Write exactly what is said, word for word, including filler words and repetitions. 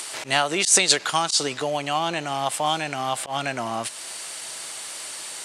Now these things are constantly going on and off, on and off, on and off.